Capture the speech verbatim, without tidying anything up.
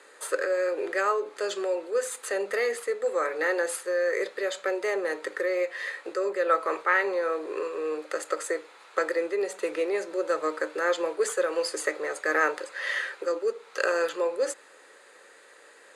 Gal tas žmogus centre jisai buvo, ar ne, nes ir prieš pandemiją tikrai daugelio kompanijų tas toksai pagrindinis teiginys būdavo, kad na, žmogus yra mūsų sėkmės garantas. Galbūt žmogus